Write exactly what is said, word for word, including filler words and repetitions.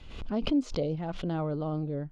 I can stay half an hour longer.